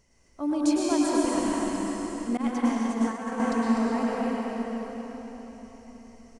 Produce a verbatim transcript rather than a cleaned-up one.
Only two months have passed. In that time, his life has turned right away.